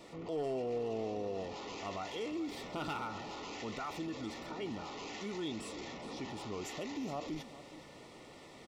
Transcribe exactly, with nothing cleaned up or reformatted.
Oh, aber echt? Und da findet mich keiner. Übrigens, schickes neues Handy habe ich.